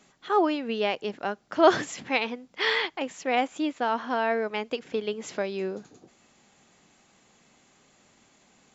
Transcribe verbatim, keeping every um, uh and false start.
how would you react if a close friend express his or her romantic feelings for you